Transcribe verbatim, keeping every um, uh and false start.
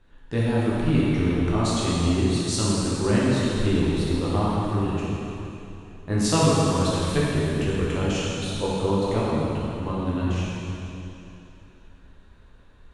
There have appeared during the past ten years some of the grandest appeals to the heart of religion, and some of the most effective interpretations of God's government among the nations.